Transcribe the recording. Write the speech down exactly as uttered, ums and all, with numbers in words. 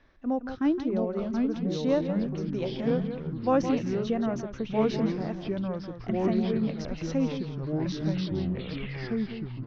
A more kindly audience would have cheered the echo, voicing its generous appreciation of her effort and favoring expectation.